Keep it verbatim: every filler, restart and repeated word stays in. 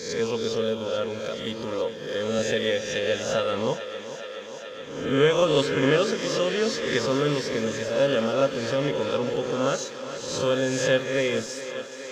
es lo que suele durar un capítulo de una serie serializada, ¿no? Luego los primeros episodios, que son en los que necesita llamar la atención y contar un poco más, suelen ser de